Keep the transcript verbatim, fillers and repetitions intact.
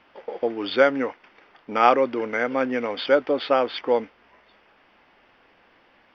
ovu zemlju narodu Nemanjinom, Svetosavskom,